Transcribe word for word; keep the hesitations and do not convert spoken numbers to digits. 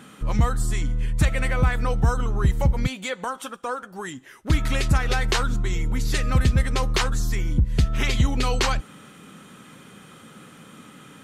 Emergency, take a nigga life, no burglary. Fuck with me, get burnt to the third degree. We click tight like Virgin B. We shit know these niggas no courtesy. Hey, you know what?